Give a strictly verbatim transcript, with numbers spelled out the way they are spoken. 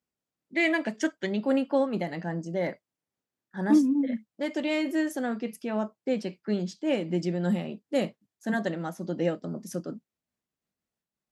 で、なんかちょっとニコニコみたいな感じで話して、うんうん。で、とりあえずその受付終わってチェックインして、で、自分の部屋行って、その後に、ま、外出ようと思って外